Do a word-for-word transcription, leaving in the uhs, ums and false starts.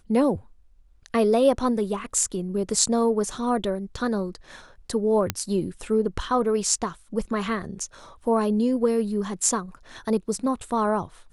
No. I lay upon the yak skin where the snow was harder and tunneled towards you through the powdery stuff with my hands, for I knew where you had sunk, and it was not far off.